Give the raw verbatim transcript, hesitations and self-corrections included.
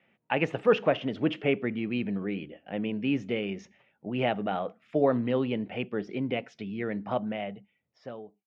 I guess the first question is, which paper do you even read? I mean, these days we have about four million papers indexed a year in PubMed, so